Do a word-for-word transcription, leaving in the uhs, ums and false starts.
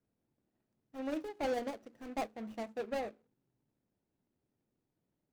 I'm waiting for Lynette to come back from Shelford Road.